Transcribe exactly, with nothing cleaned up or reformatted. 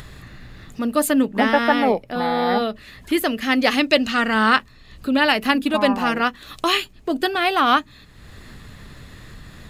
มันก็สนุกได้เออที่สำคัญอย่าให้เป็นภาระคุณแม่หลายท่านคิดว่าเป็นภาระโอ๊ยปลูกต้นไม้เหรอ